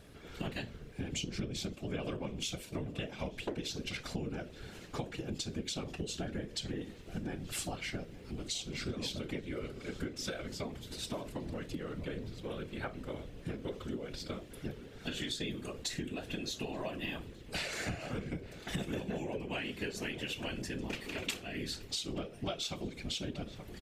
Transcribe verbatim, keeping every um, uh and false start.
Okay. Um, so it's really simple. The other ones, if they don't get help, you basically just clone it, copy it into the examples directory, and then flash it, and it's, it's really simple. It'll also give you a, a good set of examples to start from, write your own games as well, if you haven't got, yeah. got a clue where to start. Yeah. As you see, we've got two left in the store right now. Um, we've got more on the way because they just went in like a couple of days. So let, let's have a look inside it.